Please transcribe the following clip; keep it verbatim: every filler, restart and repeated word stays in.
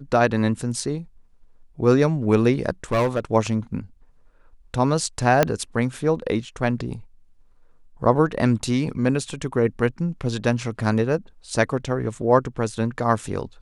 died in infancy. William Willie at twelve at Washington. Thomas Tad at Springfield, age twenty. Robert M T, Minister to Great Britain, presidential candidate, Secretary of War to President Garfield.